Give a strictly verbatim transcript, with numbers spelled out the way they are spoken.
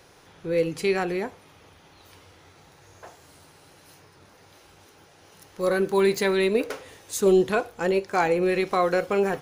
वेलची घालूया. पुरणपोळीच्या वेळी मी सुंठ आणि काळी मिरी पावडर पण घात